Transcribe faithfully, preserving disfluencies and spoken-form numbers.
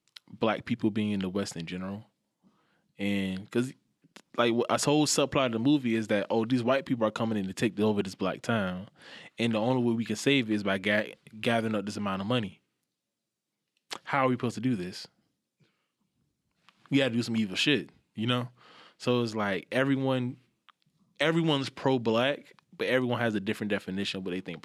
black people being in the West in general. And because, like, a whole subplot of the movie is that, oh, these white people are coming in to take over this black town. And the only way we can save it is by ga- gathering up this amount of money. How are we supposed to do this? We got to do some evil shit, you know? So it's like everyone, everyone's pro-black, but everyone has a different definition of what they think